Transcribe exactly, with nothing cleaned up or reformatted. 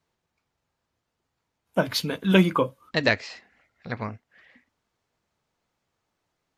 Εντάξει, ναι, λογικό. Εντάξει, λοιπόν.